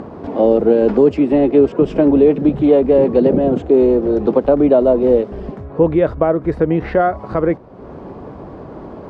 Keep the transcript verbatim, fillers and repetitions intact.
और दो चीज़ें हैं कि उसको स्ट्रैंगुलेट भी किया गया है, गले में उसके दुपट्टा भी डाला गया है। होगी अखबारों की समीक्षा, खबरें